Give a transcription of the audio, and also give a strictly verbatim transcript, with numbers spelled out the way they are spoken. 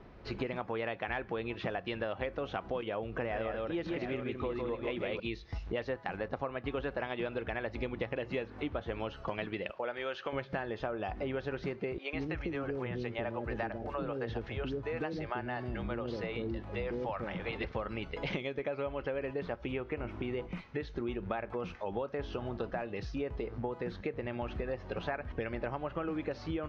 Si quieren apoyar al canal pueden irse a la tienda de objetos, apoya a un creador y escribir mi código EIVAX y aceptar. De esta forma, chicos, estarán ayudando al canal, así que muchas gracias y pasemos con el video. Hola amigos, ¿cómo están? Les habla EIVA cero siete y en este video les voy a enseñar a completar uno de los desafíos de la semana número seis de Fortnite, ¿okay? De Fortnite. En este caso vamos a ver el desafío que nos pide destruir barcos o botes. Son un total de siete botes que tenemos que destrozar, pero mientras vamos con la ubicación